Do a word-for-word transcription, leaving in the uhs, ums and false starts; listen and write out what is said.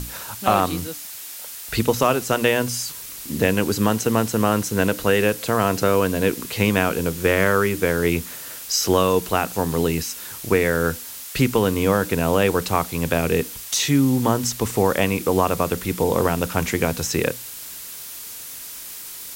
Oh, um, Jesus. People saw it at Sundance. Then it was months and months and months, and then it played at Toronto, and then it came out in a very, very slow platform release where people in New York and L A were talking about it two months before any a lot of other people around the country got to see it.